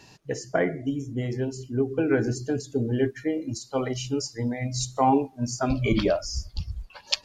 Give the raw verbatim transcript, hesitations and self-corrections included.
Despite these measures, local resistance to military installations remained strong in some areas.